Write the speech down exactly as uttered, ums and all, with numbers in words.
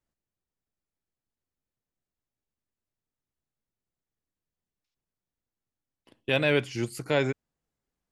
Yani evet, Jujutsu Kaisen